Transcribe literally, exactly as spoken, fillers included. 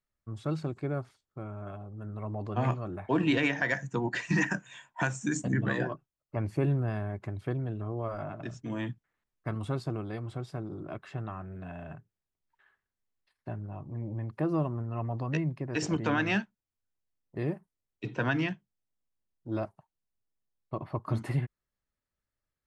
مسلسل كده في من رمضانين اه ولا قول لي حاجة. اي حاجه حتى ابو كده حسسني اللي بقى يعني. هو كان فيلم كان فيلم اللي هو اسمه ايه؟ كان مسلسل ولا ايه، مسلسل اكشن عن، استنى، من من كذا، من رمضانين كده اسمه تقريبا. التمانية. ايه؟ التمانية. لا، ف- فكرتني